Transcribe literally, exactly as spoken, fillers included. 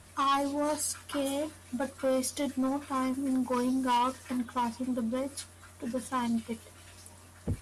I was scared, but wasted no time in going out and crossing the bridge to the sandpit.